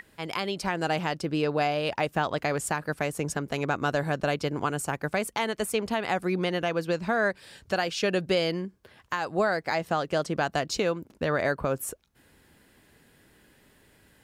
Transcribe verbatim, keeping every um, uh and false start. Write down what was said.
And anytime that I had to be away, I felt like I was sacrificing something about motherhood that I didn't want to sacrifice. And at the same time, every minute I was with her that I should have been at work, I felt guilty about that too. There were air quotes